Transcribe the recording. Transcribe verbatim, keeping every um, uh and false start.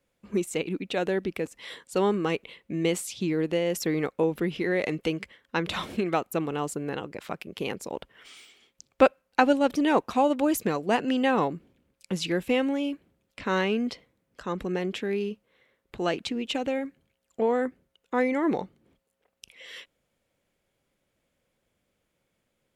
we say to each other, because someone might mishear this or, you know, overhear it and think I'm talking about someone else, and then I'll get fucking canceled. But I would love to know. Call the voicemail. Let me know. Is your family kind, complimentary, polite to each other, or are you normal?